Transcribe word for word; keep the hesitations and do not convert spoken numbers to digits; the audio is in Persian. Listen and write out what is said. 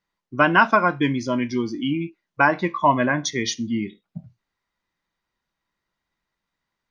و نه فقط به میزان جزئی بلکه کاملا چشمگیر.